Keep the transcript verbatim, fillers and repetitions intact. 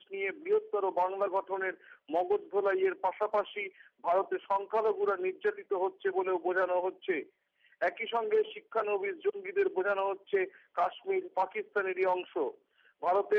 নিয়ে বৃহত্তর বাংলা গঠনের মগজ ধোলাইয়ের পাশাপাশি ভারতে সংখ্যালঘুরা নির্যাতিত হচ্ছে বলেও বোঝানো হচ্ছে। একই সঙ্গে শিক্ষানবিশ জঙ্গিদের বোঝানো হচ্ছে কাশ্মীর পাকিস্তানেরই অংশ। ভারতে